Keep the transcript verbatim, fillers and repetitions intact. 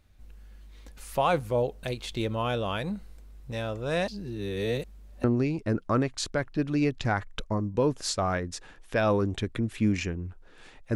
five volt H D M I line. Now that and unexpectedly attacked on both sides fell into confusion.